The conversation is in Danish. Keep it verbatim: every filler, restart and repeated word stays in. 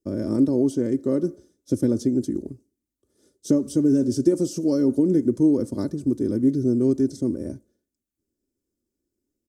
og af andre årsager ikke gør det, så falder tingene til jorden. Så, så, hvad det, så derfor tror jeg jo grundlæggende på, at forretningsmodeller i virkeligheden er noget af det, som er